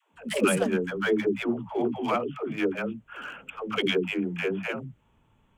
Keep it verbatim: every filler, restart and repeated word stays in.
Exact. Să ne pregătim cu, cu valsul, evident, să pregătim intenția.